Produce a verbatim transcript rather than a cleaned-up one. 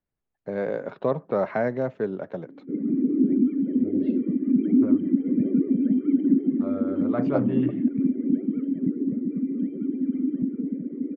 آآ اخترت حاجة في الأكلات. ماشي، حلو. آآ الأكلة دي